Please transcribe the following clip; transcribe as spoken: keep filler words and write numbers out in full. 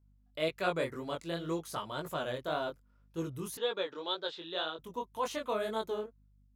एका बॅडरूमांतल्यान लोक सामान फारायतात, तर दुसऱ्या बॅडरूमांत आशिल्ल्या तुका कशें कळ्ळें ना तर?